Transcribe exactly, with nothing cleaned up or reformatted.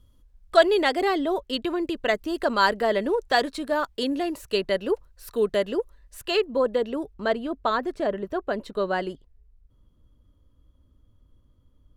కొన్ని నగరాల్లో ఇటువంటి ప్రత్యేక మార్గాలను తరచుగా ఇన్లైన్ స్కేటర్లు, స్కూటర్లు, స్కేట్ బోర్డర్లు మరియు పాదచారులతో పంచుకోవాలి.